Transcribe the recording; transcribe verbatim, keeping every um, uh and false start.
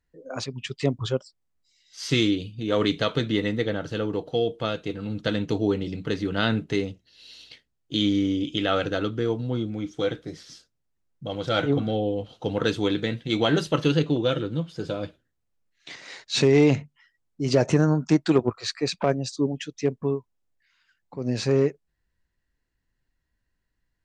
hace mucho tiempo, ¿cierto? Sí, y ahorita pues vienen de ganarse la Eurocopa, tienen un talento juvenil impresionante y, y la verdad los veo muy, muy fuertes. Vamos a ver Y cómo, cómo resuelven. Igual los partidos hay que jugarlos, ¿no? Usted sabe. sí, y ya tienen un título, porque es que España estuvo mucho tiempo con ese,